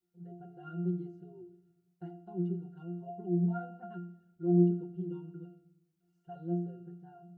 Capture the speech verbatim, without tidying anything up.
ในพระนามพระเยซูแต่ต้องชีวิตของเขาขอพระองค์วางพระหัตถ์ลงบนชีวิตของพี่น้องด้วยสรรเสริญพระเจ้า